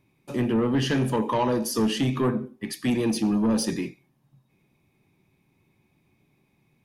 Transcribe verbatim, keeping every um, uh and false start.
into revision for college so she could experience university.